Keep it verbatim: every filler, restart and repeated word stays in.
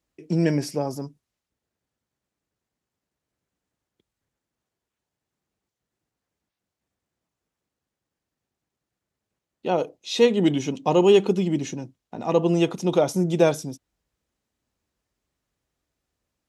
inmemesi lazım. Ya şey gibi düşün, araba yakıtı gibi düşünün. Hani arabanın yakıtını koyarsınız, gidersiniz.